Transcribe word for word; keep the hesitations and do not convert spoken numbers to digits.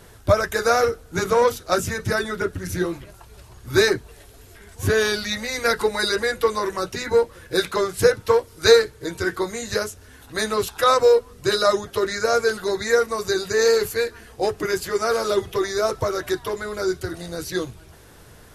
para quedar de dos a siete años de prisión. D. Se elimina como elemento normativo el concepto de, entre comillas, menoscabo de la autoridad del gobierno del D F o presionar a la autoridad para que tome una determinación.